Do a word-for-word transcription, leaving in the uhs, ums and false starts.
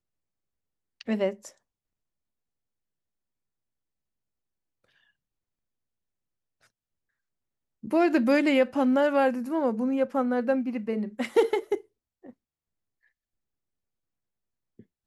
Evet. Bu arada böyle yapanlar var dedim ama bunu yapanlardan biri benim.